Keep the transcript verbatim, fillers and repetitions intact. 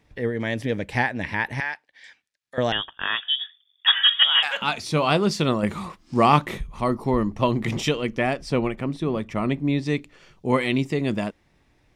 it reminds me of a Cat in the Hat hat. Or like... I, so I listen to like rock, hardcore, and punk and shit like that. So when it comes to electronic music or anything of that,